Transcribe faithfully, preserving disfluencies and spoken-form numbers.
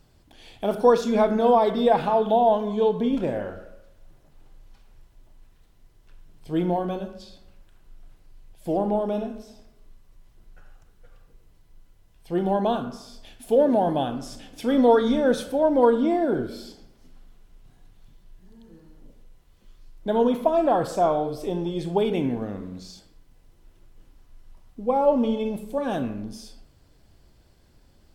And of course, you have no idea how long you'll be there. Three more minutes? Four more minutes? Three more months? Four more months? Three more years? Four more years? Now, when we find ourselves in these waiting rooms, well-meaning friends